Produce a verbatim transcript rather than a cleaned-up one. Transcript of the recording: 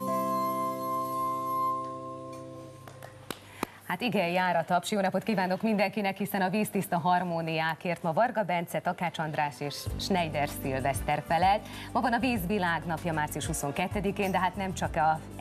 Hát igen, jár a taps. Jó napot kívánok mindenkinek, hiszen a víztiszta harmóniákért ma Varga Bence, Takács András és Schneider Szilveszter felelt. Ma van a Vízvilágnapja március huszonkettedikén, de hát nem csak a